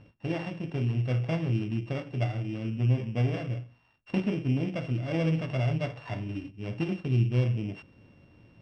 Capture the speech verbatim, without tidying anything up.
هي حتة الانتركم اللي بيترتب على البوابة. فكرة إن أنت في الأول أنت كان عندك حلين، يا تقفل الباب بمفتاح